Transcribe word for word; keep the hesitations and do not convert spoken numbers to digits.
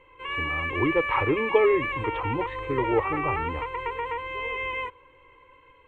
오히려 다른 걸 접목시키려고 하는 거 아니냐.